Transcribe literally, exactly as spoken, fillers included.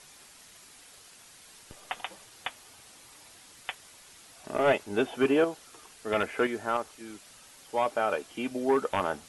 Alright, in this video we're going to show you how to swap out a keyboard on a